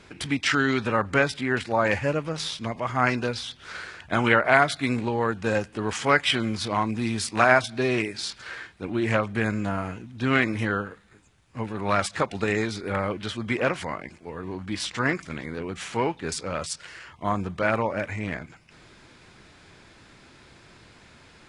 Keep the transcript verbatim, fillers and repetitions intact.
to be true, that our best years lie ahead of us, not behind us. And we are asking, Lord, that the reflections on these last days that we have been uh, doing here over the last couple days uh, just would be edifying, Lord, would be strengthening, that would focus us on the battle at hand.